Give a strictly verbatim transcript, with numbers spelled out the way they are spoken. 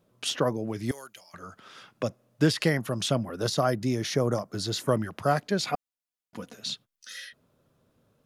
struggle with your daughter, but this came from somewhere. This idea showed up. Is this from your practice? How with this?